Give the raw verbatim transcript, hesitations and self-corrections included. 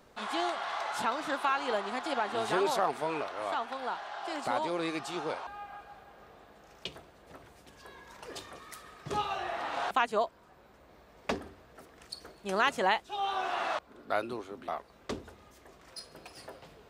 已经强势发力了。你看这把球，已经上风了，是吧？上风了，这个球打丢了一个机会。发球，拧拉起来，难度是大了。